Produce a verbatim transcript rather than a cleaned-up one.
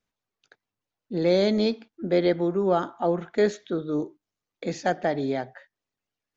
Lehenik bere burua aurkeztu du esatariak.